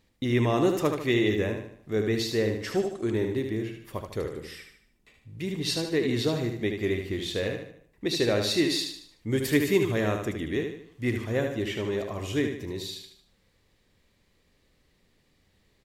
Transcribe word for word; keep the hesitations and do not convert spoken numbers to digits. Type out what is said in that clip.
İmanı takviye eden ve besleyen çok önemli bir faktördür. Bir misalle izah etmek gerekirse, mesela siz mütrefin hayatı gibi bir hayat yaşamayı arzu ettiniz